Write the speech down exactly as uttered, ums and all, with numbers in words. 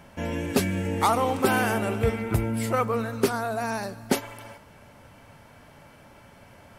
I don't mind a little trouble in my life.